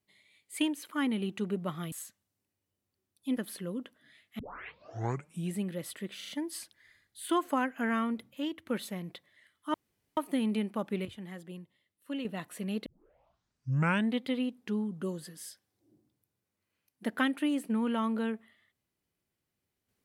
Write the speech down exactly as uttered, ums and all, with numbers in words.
seems finally to be behind us. In have slowed and What? easing restrictions. So far, around eight percent of of the Indian population has been fully vaccinated, mandatory two doses. The country is no longer